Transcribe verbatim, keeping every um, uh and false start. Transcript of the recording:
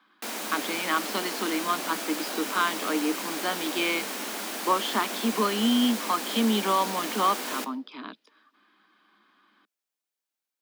همچنین امثال سلیمان فصل بیست و پنج آیه پانزده میگه با شکیبایی حاکمی را مجاب توان کرد.